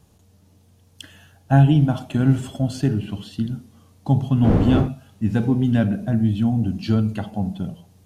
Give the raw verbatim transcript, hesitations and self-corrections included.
Harry Markel fronçait le sourcil, comprenant bien les abominables allusions de John Carpenter.